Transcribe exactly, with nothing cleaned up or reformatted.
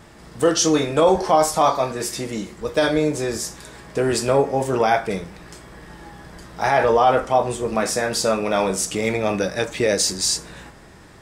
virtually no crosstalk on this T V. What that means is there is no overlapping. I had a lot of problems with my Samsung when I was gaming on the F P Ss.